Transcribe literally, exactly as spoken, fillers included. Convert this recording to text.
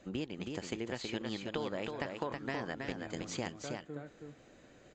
También en esta celebración y en toda esta jornada penitencial